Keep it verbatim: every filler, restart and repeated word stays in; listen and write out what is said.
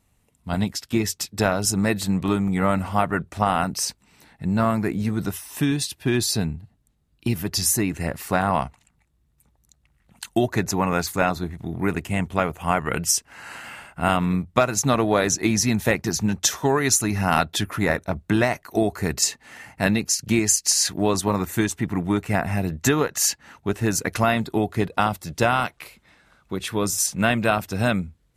My next guest does. Imagine blooming your own hybrid plant and knowing that you were the first person ever to see that flower. Orchids are one of those flowers where people really can play with hybrids. Um, but it's not always easy. In fact, it's notoriously hard to create a black orchid. Our next guest was one of the first people to work out how to do it with his acclaimed orchid After Dark, which was named after him.